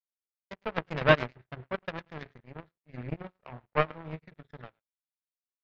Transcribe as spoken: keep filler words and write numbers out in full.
Estos itinerarios están fuertemente definidos y unidos a un cuadro institucional.